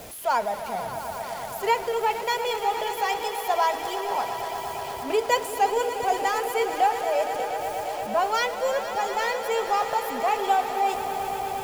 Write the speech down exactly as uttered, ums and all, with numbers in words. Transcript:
स्वागत है। सड़क दुर्घटना में मोटरसाइकिल सवार की मौत। मृतक सगुन फलदान से लौट रहे थे। भगवानपुर फलदान से वापस घर लौट रहे थे।